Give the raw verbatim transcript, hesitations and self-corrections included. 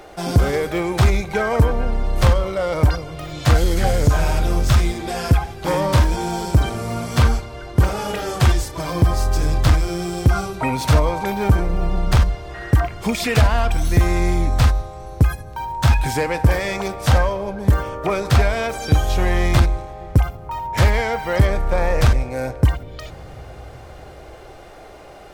Where do we go for love? Yeah. I don't see nothing new. What are we supposed to do? What are we supposed to do? Who should I believe? Cause everything you told me was just a dream. Everything